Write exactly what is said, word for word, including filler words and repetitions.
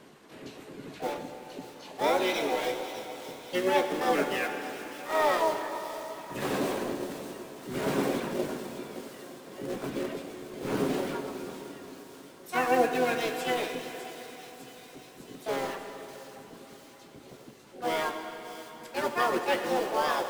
But anyway, here we have the motor again. It's not really doing anything. So, well, it'll probably take a little while